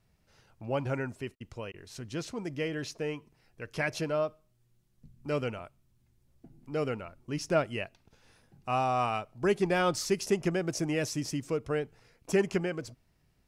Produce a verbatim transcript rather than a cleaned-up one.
one hundred fifty players. So just when the Gators think they're catching up, no, they're not. No, they're not. At least not yet. Uh, breaking down sixteen commitments in the S E C footprint, ten commitments